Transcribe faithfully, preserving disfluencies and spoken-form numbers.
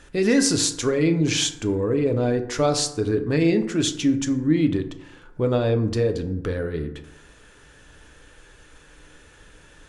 It is a strange story, and I trust that it may interest you to read it when I am dead and buried.